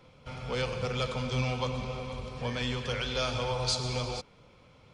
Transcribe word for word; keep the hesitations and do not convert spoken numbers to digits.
ويغفر لكم ذنوبكم، ومن يطع الله ورسوله